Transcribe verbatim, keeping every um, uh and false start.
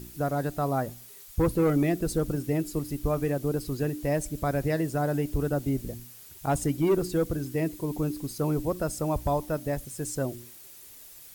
da Rádio Atalaia. Posteriormente, o senhor presidente solicitou a vereadora Suzane Teske para realizar a leitura da Bíblia. A seguir, o senhor presidente colocou em discussão e votação a pauta desta sessão.